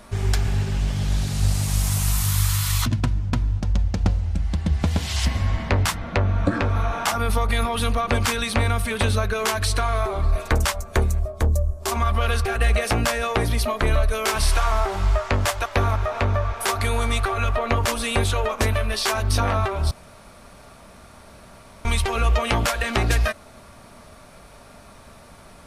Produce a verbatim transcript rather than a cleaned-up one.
I've been fucking hoes and popping pillies, man, I feel just like a rock star. All my brothers got that gas and they always be smoking like a rock star. Fucking with me, call up on no Uzi and show up in them the shot toss. Pull up on your butt, they make that